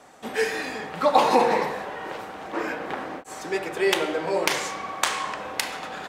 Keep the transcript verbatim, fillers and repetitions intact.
Go! Så mycket trän om dem horns.